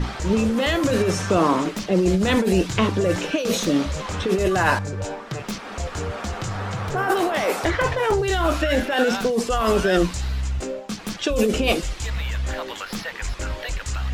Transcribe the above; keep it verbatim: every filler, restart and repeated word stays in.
remember the song and remember the application to their lives. By the way, how come we don't sing Sunday school songs and children can't